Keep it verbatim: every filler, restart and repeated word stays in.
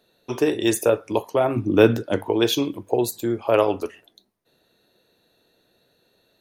The difficulty is that Lochlann led a coalition opposed to Haraldr.